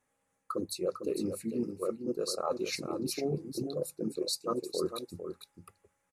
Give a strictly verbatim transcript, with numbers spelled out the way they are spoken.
Konzerte in vielen Orten der Sardischen Inseln und auf dem Festland folgten.